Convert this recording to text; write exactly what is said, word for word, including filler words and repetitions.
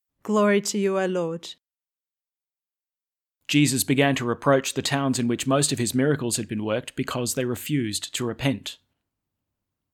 Glory to you, O Lord. Jesus began to reproach the towns in which most of his miracles had been worked because they refused to repent.